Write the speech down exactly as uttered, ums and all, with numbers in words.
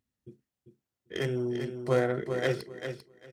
El poder, el